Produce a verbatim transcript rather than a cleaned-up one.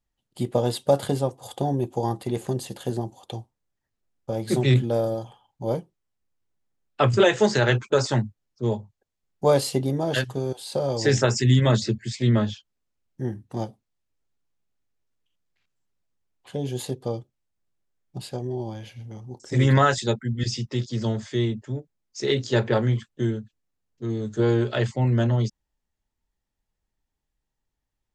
qui paraissent pas très importants, mais pour un téléphone, c'est très important. Par exemple, Ok. la... ouais. Après, l'iPhone, c'est la réputation. Tu vois. Ouais, c'est l'image que ça, C'est ouais. ça, c'est l'image, c'est plus l'image. Hmm, ouais. Après, je sais pas. Sincèrement, ouais, je C'est aucune idée. l'image, c'est la publicité qu'ils ont fait et tout. C'est elle qui a permis que, que, que iPhone, maintenant,